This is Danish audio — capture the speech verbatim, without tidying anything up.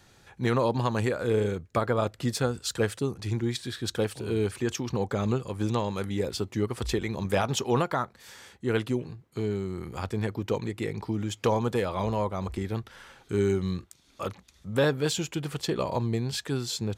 Nævner Oppenheimer her øh, Bhagavad Gita, skriftet, det hinduistiske skrift, øh, flere tusind år gammel, og vidner om, at vi altså dyrker fortællingen om verdens undergang i religion. Øh, har den her guddommelige regering kunne udløse dommedag og Ragnarok og Armageddon. Øh, og hvad, hvad synes du, det fortæller om menneskets